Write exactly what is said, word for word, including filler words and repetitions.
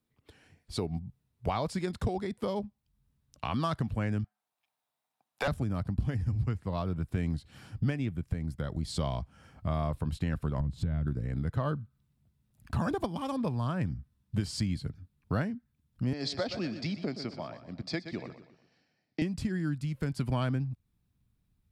So while it's against Colgate, though, I'm not complaining. Definitely not complaining with a lot of the things, many of the things that we saw uh, from Stanford on Saturday. And the Card, Card have a lot on the line this season, right? I mean, especially the defensive line in particular. Interior defensive linemen,